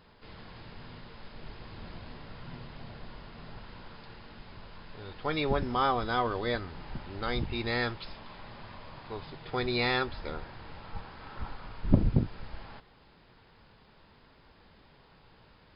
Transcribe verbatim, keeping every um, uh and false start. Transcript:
There's a twenty-one mile an hour wind, nineteen amps, close to twenty amps there.